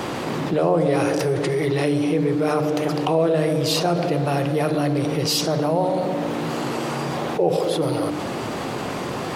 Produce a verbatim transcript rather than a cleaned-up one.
لا یحتاج الیه به وقت قال عیسی ابن مریم علیه السلام اخزنا.